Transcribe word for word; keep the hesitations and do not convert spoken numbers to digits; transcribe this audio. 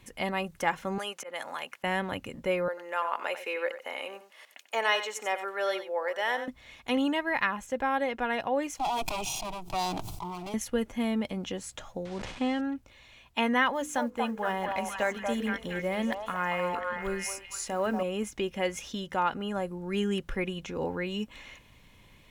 and I definitely didn't like them. Like, they were not my favorite thing. And I just never really wore them. And he never asked about it, but I always felt like I should have been honest with him and just told him. And that was something when I started dating Aiden, I was so amazed because he got me like really pretty jewelry.